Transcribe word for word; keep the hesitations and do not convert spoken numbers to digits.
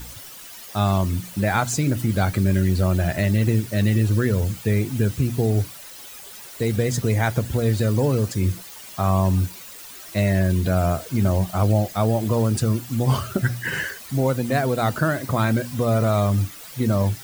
Um, I've seen a few documentaries on that, and it is and it is real. They the people they basically have to pledge their loyalty. Um, and uh, you know, I won't I won't go into more more than that with our current climate, but um, you know,